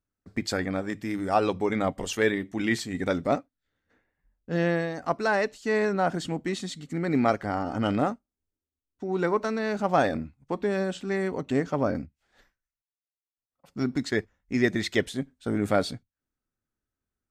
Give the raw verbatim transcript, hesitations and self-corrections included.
πίτσα για να δει τι άλλο μπορεί να προσφέρει, πουλήσει κτλ. Ε, απλά έτυχε να χρησιμοποιήσει συγκεκριμένη μάρκα ανανά που λεγόταν Hawaiian. Οπότε σου λέει, οκ, okay, Hawaiian. Αυτό δεν υπήρξε ιδιαίτερη σκέψη σε αυτή τη φάση.